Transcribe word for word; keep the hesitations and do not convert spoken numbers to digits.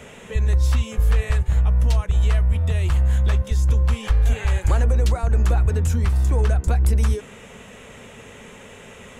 Been achieving, I party every day like it's the weekend. Man, I've been around and back with the truth. Throw that back to the year.